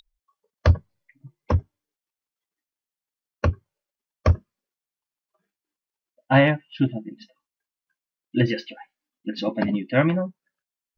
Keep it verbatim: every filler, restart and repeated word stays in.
I have two things installed. Let's just try. Let's open a new terminal.